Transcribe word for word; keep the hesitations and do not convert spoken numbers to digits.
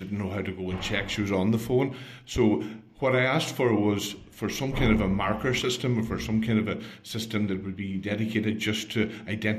didn't know how to go and check she was on the phone. So what I asked for was for some kind of a marker system, or for some kind of a system that would be dedicated just to identify